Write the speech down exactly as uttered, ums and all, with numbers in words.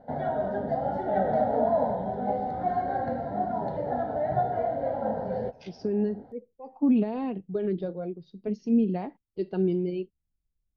그냥 원정대고 침략되고 Suena espectacular. Bueno, yo hago algo súper similar. Yo también me dedico